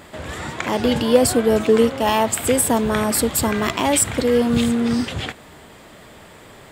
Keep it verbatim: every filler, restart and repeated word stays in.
Tadi dia sudah beli K F C sama sup sama es krim.